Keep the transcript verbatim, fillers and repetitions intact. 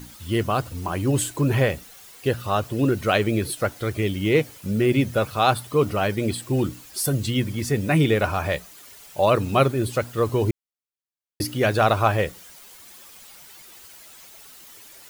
ये बात मायूस कुन है कि खातून ड्राइविंग इंस्ट्रक्टर के लिए मेरी दरखास्त को ड्राइविंग स्कूल संजीदगी से नहीं ले रहा है और मर्द इंस्ट्रक्टरों को ही किया जा रहा है।